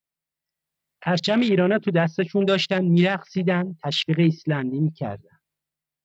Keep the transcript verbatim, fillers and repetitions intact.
پرچم ایران رو تو دستشون داشتن، میرقصیدن، تشویق ایسلندی میکردن.